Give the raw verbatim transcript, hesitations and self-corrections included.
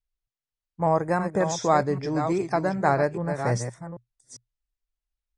Morgan persuade Judy ad andare ad una festa.